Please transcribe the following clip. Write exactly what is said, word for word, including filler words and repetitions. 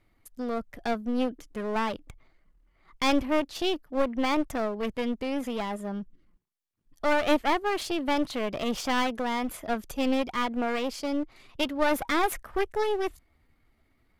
look of mute delight, and her cheek would mantle with enthusiasm. Or if ever she ventured a shy glance of timid admiration, it was as quickly with